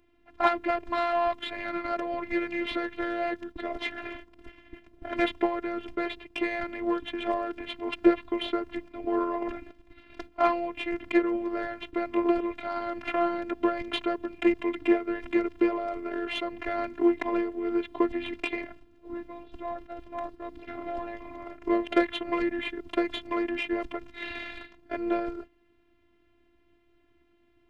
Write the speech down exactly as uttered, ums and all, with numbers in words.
I've got my own sand and I don't want to get a new Secretary of Agriculture. And this boy does the best he can. He works his hard. It's the most difficult subject in the world. And I want you to get over there and spend a little time trying to bring stubborn people together and get a bill out of there of some kind we can live with as quick as you can. We're going to start that markup in the morning. We'll take some leadership, take some leadership, and, and uh,